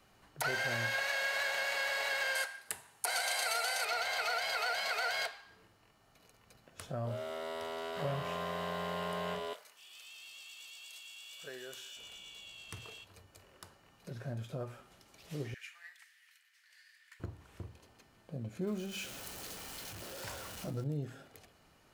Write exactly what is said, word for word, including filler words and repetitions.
Okay. So, radius, that kind of stuff. Here's your swing. Then the fuses underneath.